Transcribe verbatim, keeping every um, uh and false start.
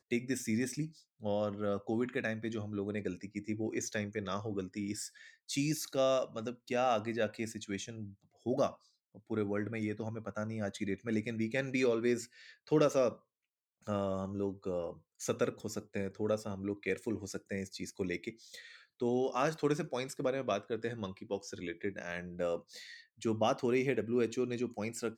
Take this seriously, और Covid के time पे जो हम लोगों ने गलती की थी वो इस टाइम पे ना हो गलती। इस चीज़ का मतलब क्या आगे जाके सिचुएशन होगा पूरे वर्ल्ड में ये तो हमें पता नहीं आज की डेट में, लेकिन वी कैन बी ऑलवेज थोड़ा सा अ, हम लोग अ, सतर्क हो सकते हैं, थोड़ा सा हम लोग केयरफुल हो सकते हैं इस चीज़ को लेके। तो आज थोड़े से पॉइंट्स के बारे में बात करते हैं मंकी पॉक्स से रिलेटेड, एंड जो बात हो रही है डब्ल्यू एच ओ ने जो पॉइंट्स रखे